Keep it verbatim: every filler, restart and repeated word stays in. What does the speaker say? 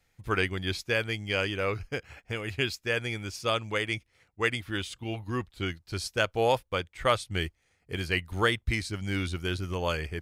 Comforting when you're standing, uh, you know, when you're standing in the sun waiting waiting for your school group to, to step off. But trust me, it is a great piece of news if there's a delay. It